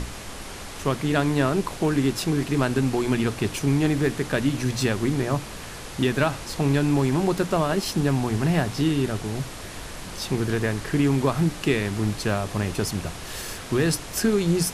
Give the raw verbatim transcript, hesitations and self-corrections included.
중학교 일 학년 코올리기 친구들끼리 만든 모임을 이렇게 중년이 될 때까지 유지하고 있네요. 얘들아, 송년 모임은 못했다만 신년 모임은 해야지 라고 친구들에 대한 그리움과 함께 문자 보내주셨습니다. 웨스트 이스트